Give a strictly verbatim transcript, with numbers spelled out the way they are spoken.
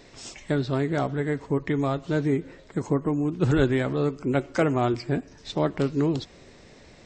એમ સ્વામી કે આપણે કંઈ ખોટી વાત નથી કે ખોટો મુદ્દો નથી, આપણે તો નક્કર માલ છે, સો ટનનું